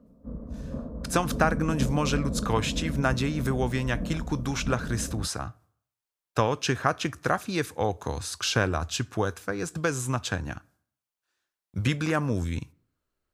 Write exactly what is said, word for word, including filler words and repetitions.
Chcą wtargnąć w morze ludzkości w nadziei wyłowienia kilku dusz dla Chrystusa. To, czy haczyk trafi je w oko, skrzela czy płetwę, jest bez znaczenia. Biblia mówi: